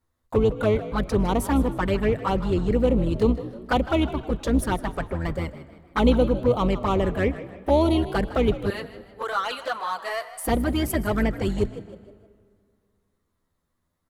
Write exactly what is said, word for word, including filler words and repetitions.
குழுக்கள் மற்றும் அரசாங்க படைகள் ஆகிய இருவர் மீதும் கற்பழிப்பு குற்றம் சாட்டப்பட்டுள்ளது. அணிவகுப்பு அமைப்பாளர்கள் போரில் கற்பழிப்பு ஒரு ஆயுதமாக சர்வதேச கவனத்தை